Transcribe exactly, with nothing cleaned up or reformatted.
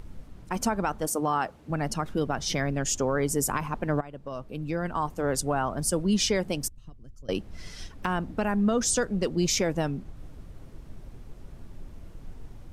I talk about this a lot when I talk to people about sharing their stories, is I happen to write a book and you're an author as well. And so we share things publicly. Um, but I'm most certain that we share them